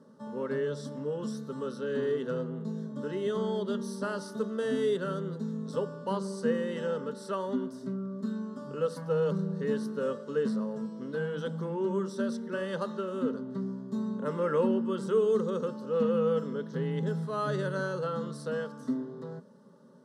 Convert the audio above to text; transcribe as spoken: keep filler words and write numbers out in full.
Voor het eerst moesten we zeiden, driehonderdzestig mijlen, zo passeren met zand. Lustig, geestig, plezant, nu zijn koers is klein gaat deur. En we lopen zorgen getreur, we kregen vijf en zegt.